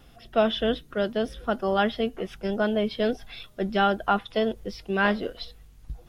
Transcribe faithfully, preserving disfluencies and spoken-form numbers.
Exposure produces pathologic skin conditions without often risk measures.